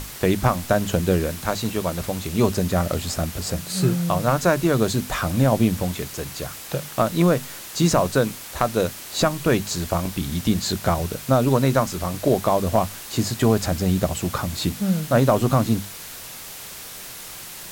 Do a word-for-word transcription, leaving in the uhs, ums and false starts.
肥胖单纯的人，他心血管的风险又增加了 百分之二十三。 是，好，然后再来第二个是糖尿病风险增加。对啊、呃，因为肌少症它的相对脂肪比一定是高的，那如果内脏脂肪过高的话，其实就会产生胰岛素抗性。嗯，那胰岛素抗性